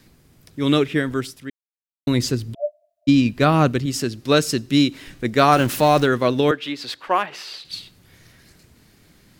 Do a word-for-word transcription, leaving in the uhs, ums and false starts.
You'll note here in verse three, he only says, blessed be God, but he says, blessed be the God and Father of our Lord Jesus Christ.